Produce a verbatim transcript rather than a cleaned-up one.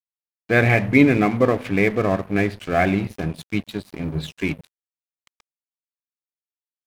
There had been a number of labor organized rallies and speeches in the street.